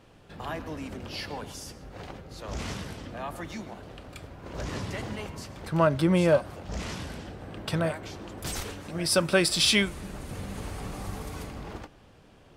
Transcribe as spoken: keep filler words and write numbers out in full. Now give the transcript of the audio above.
I believe in choice, so I offer you one. Let them detonate. Come on, give me a... Can I... Give me some place to shoot.